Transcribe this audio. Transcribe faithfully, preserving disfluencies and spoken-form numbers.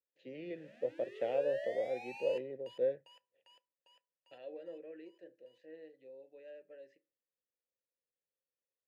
chill, dos parchados, tomar alguito ahí, no sé. Ah, bueno, bro, listo. Entonces yo voy a ver para decir